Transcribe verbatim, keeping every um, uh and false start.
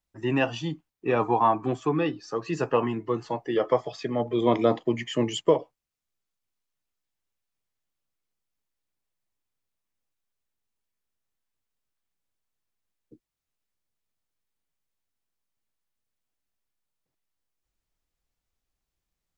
de l'énergie et avoir un bon sommeil. Ça aussi, ça permet une bonne santé. Il n'y a pas forcément besoin de l'introduction du sport.